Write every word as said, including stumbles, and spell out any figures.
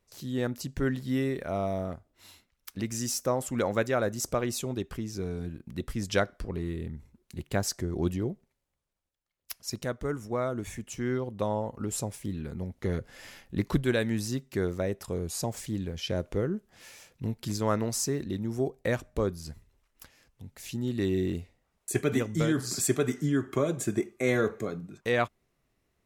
qui est un petit peu lié à l'existence, ou on va dire la disparition des prises, euh, des prises jack pour les, les casques audio. C'est qu'Apple voit le futur dans le sans fil. Donc, euh, l'écoute de la musique euh, va être sans fil chez Apple. Donc, ils ont annoncé les nouveaux AirPods. Donc, fini les... C'est pas des ear, c'est pas des EarPods, c'est des AirPods. Air,